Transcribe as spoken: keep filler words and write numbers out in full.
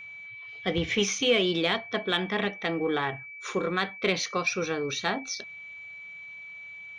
Edifici aïllat de planta rectangular, format tres cossos adossats